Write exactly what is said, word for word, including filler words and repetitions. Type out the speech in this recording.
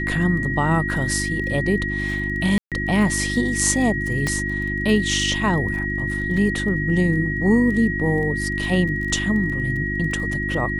come the Barkers, he added, and as he said this, a shower of little blue woolly balls came tumbling into the clock.